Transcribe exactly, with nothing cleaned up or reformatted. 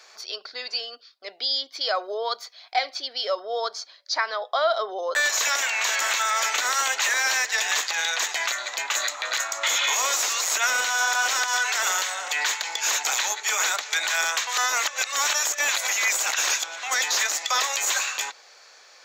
including the B E T Awards, M T V Awards, Channel O Awards.